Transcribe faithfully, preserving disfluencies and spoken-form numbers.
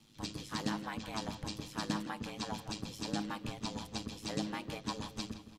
I love my cat, I love my cat, I love my cat, I love my cat, I love my cat, I love my cat, I love my cat.